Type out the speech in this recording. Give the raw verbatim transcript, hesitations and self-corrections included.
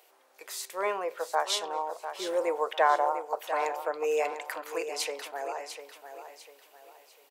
Extremely professional. He really worked out a, a plan for me and it completely changed my life.